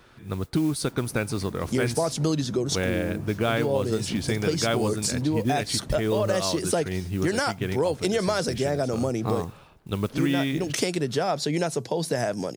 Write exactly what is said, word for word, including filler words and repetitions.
Number two, circumstances of the offense. Your responsibility to go to school. Where the guy wasn't, she's saying that the guy wasn't actually, he didn't actually tail her out of the train. He was you're not broke. In your mind, it's like, yeah, I got no money, but... Uh. Number three, you, not, you don't, can't get a job, so you're not supposed to have money.